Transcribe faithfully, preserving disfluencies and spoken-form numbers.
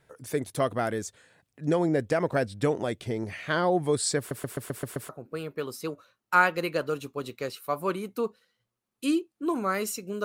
thing to talk about is knowing that Democrats don't like King, how vociferar. Acompanha pelo seu agregador de podcast favorito. E no mais, segunda